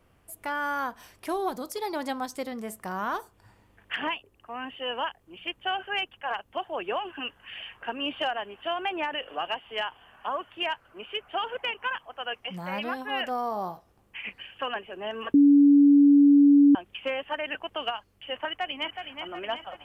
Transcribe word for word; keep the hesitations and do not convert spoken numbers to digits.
ですか。今日はどちらにお邪魔してるんですか？はい、今週は西調布駅から徒歩よんぷん、上石原に丁目にある和菓子屋青木屋西調布店からお届けしています。なるほどそうなんですよね。帰省されることが帰省されたりね、あの皆さん